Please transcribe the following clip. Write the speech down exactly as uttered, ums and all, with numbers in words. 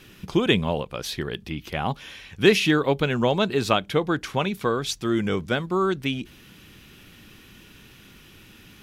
including all of us here at DeKalb. This year, open enrollment is October twenty-first through November the